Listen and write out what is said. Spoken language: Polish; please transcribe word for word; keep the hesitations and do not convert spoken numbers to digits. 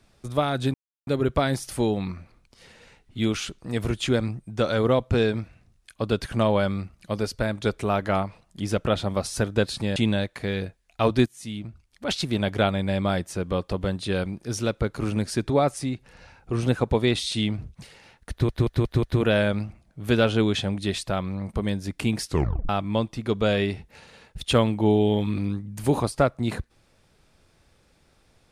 Dwa, dzień dobry Państwu. Już wróciłem do Europy, odetchnąłem, odespałem jetlaga i zapraszam Was serdecznie. Odcinek audycji, właściwie nagranej na Jamajce, bo to będzie zlepek różnych sytuacji, różnych opowieści, które wydarzyły się gdzieś tam pomiędzy Kingston a Montego Bay w ciągu dwóch ostatnich